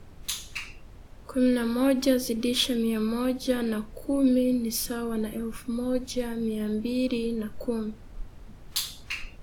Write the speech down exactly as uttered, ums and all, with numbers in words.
kumi na moja zidisha mia moja na kumi ni sawa na elfu moja mia mbili na kumi.